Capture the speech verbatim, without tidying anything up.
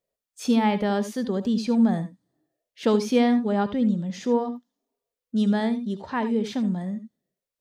亲爱的斯铎弟兄们，首先我要对你们说，你们已跨越圣门，